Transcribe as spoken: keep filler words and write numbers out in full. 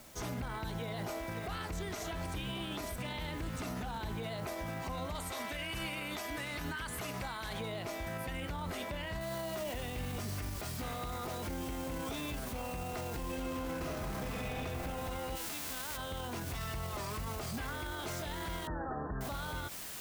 Знає, бачиш, як тінь в скелю тікає, голосом дивним нас вітає цей новий день. Знову і знову вікно вікна наше